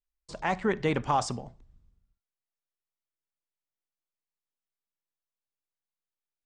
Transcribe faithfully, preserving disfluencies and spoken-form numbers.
accurate data possible.